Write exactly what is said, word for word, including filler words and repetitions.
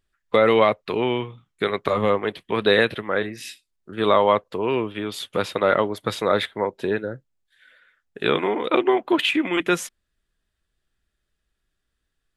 qual era o ator, que eu não tava muito por dentro, mas vi lá o ator, vi os personagens, alguns personagens que vão ter, né? Eu não, eu não curti muito assim.